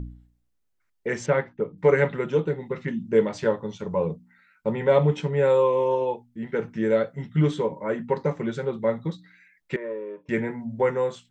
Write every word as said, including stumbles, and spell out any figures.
Exacto. Por ejemplo, yo tengo un perfil demasiado conservador. A mí me da mucho miedo invertir, a- incluso hay portafolios en los bancos que tienen buenos